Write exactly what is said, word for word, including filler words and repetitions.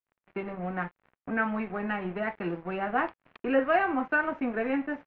tienen una, una muy buena idea que les voy a dar. Y les voy a mostrar los ingredientes